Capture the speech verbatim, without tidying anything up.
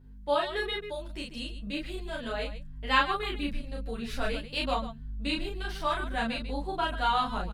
পল্লবী পংক্তিটি বিভিন্ন লয়ে, রাগমের বিভিন্ন পরিসরে এবং বিভিন্ন স্বরগ্রামে বহুবার গাওয়া হয়।